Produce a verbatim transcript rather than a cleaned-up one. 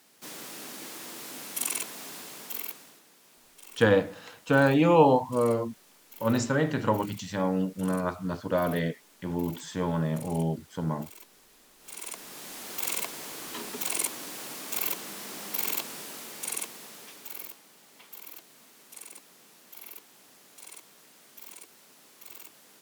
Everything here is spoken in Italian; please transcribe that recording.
Cioè, cioè io eh, onestamente trovo che ci sia un- una naturale evoluzione o insomma,